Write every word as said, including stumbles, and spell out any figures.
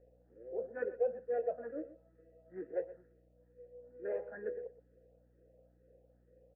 పూర్తిగా కోర్టు చేయాలి చెప్పలేదు. నీ డ్రెస్, నా కళ్ళకు